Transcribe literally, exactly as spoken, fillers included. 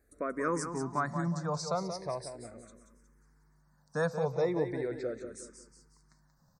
By Beelzebul, by whom do your sons cast them out? Therefore they will be your judges.